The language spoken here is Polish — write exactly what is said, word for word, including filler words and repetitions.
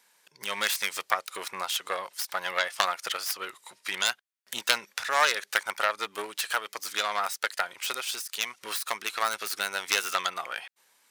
nieumyślnych wypadków naszego wspaniałego iPhone'a, którego sobie kupimy. I ten projekt tak naprawdę był ciekawy pod wieloma aspektami. Przede wszystkim był skomplikowany pod względem wiedzy domenowej.